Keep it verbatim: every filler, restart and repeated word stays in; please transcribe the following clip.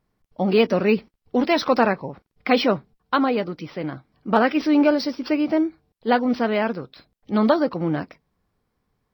Ongi etorri, urte askotarako. Kaixo, Amaia dut izena. Badakizu ingelesez hitz egiten? Laguntza behar dut. Non daude komunak?